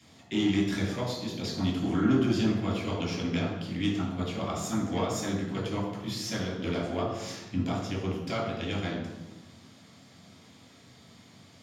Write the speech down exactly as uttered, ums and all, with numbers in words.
Et il est très fort ce disque parce qu'on y trouve le deuxième quatuor de Schoenberg, qui lui est un quatuor à cinq voix, celle du quatuor plus celle de la voix, une partie redoutable d'ailleurs elle.